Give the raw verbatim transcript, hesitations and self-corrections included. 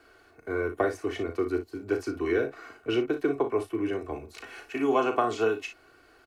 y, państwo się na to decyduje, żeby tym po prostu ludziom pomóc. Czyli uważa pan, że